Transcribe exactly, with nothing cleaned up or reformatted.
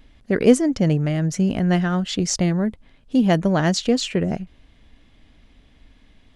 "There isn't any Mamsie in the house," she stammered. "He had the last yesterday."